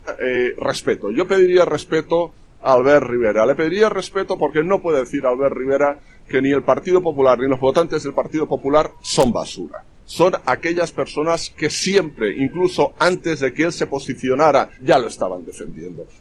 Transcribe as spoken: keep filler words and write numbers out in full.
eh, respeto. Yo pediría respeto a Albert Rivera. Le pediría respeto porque no puede decir Albert Rivera que ni el Partido Popular ni los votantes del Partido Popular son basura. Son aquellas personas que siempre, incluso antes de que él se posicionara, ya lo estaban defendiendo.